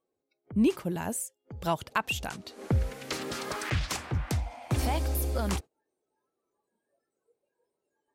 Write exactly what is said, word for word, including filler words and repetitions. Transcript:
Nicolas braucht Abstand. Facts und